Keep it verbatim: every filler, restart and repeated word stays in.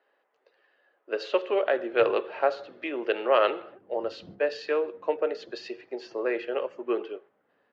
The software I develop has to build and run on a special company-specific installation of Ubuntu.